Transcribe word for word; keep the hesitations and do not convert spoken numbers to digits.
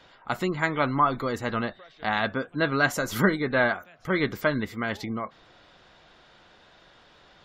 I think Hangland might have got his head on it, uh, but nevertheless, that's very good, uh, pretty good defending if you managed to not